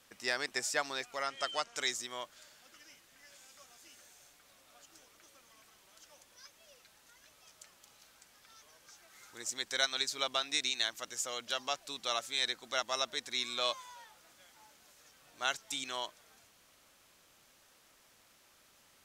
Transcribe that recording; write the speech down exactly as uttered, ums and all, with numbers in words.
Effettivamente siamo nel quarantaquattresimo. Quindi si metteranno lì sulla bandierina, infatti è stato già battuto, alla fine recupera palla Petrillo, Martino